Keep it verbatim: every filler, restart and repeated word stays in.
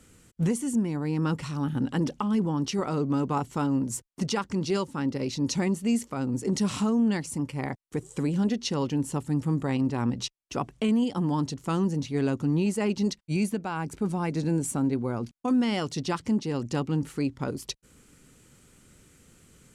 This is Miriam O'Callaghan and I want your old mobile phones. The Jack and Jill Foundation turns these phones into home nursing care for three hundred children suffering from brain damage. Drop any unwanted phones into your local newsagent, use the bags provided in the Sunday World, or mail to Jack and Jill Dublin Free Post.